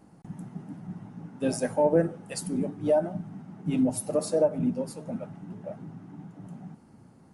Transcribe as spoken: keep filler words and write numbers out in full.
Desde joven estudió piano y mostró ser habilidoso con la pintura.